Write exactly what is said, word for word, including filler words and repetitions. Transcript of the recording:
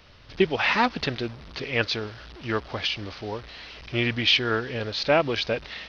If people have attempted to answer your question before, you need to be sure and establish that